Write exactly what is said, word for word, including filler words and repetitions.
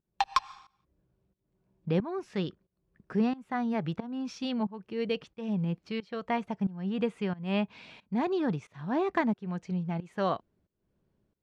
レモン水、クエン酸やビタミン C も補給できて熱中症対策にもいいですよね。何より爽やかな気持ちになりそう。